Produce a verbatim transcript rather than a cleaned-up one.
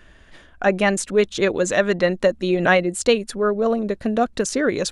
against which it was evident that the United States were willing to conduct a serious